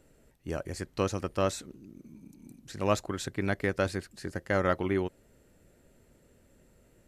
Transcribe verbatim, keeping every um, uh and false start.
Ja, ja sitten toisaalta taas siinä laskurissakin näkee, tai sitä käyrää kun liuut